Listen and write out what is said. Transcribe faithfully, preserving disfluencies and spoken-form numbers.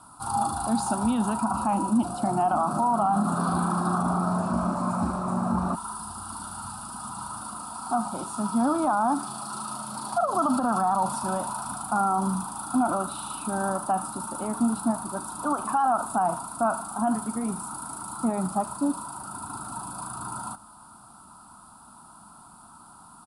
There's some music. I need to turn that off. Hold on. Okay, so here we are. Got a little bit of rattle to it. Um, I'm not really sure if that's just the air conditioner because it's really hot outside. It's about one hundred degrees here in Texas.